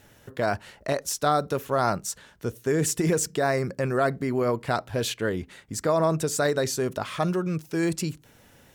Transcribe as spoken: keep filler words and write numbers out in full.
at Stade de France, the thirstiest game in Rugby World Cup history. He's gone on to say they served one hundred thirty